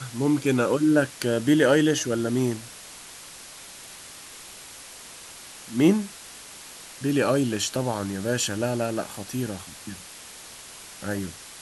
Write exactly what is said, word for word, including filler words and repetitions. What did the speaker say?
ممكن اقول لك بيلي ايليش ولا مين؟ مين؟ بيلي ايليش طبعا يا باشا، لا لا لا، خطيرة خطيرة. ايوه.